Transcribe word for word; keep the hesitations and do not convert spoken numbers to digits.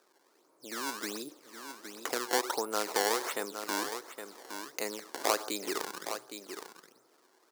B B, Ketoconazole shampoo, and Cartigain.